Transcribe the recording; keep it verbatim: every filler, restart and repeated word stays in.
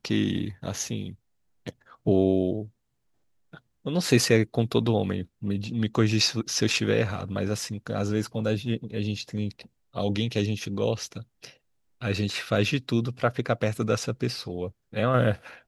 que, assim, o... Eu não sei se é com todo homem, me, me corrija se se eu estiver errado, mas assim, às vezes quando a gente, a gente tem alguém que a gente gosta, a gente faz de tudo pra ficar perto dessa pessoa. É, uma-